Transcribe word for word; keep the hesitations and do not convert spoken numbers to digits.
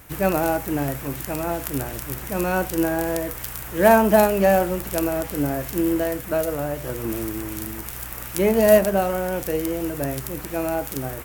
come out tonight, won't you come out tonight, won't you come out tonight? Round town gals, won't you come out tonight and dance by the light of the moon? Give you half a dollar and I'll pay you in the bank, won't you come out tonight?